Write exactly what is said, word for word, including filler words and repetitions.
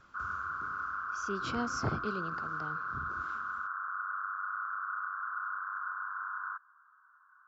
Сейчас или никогда.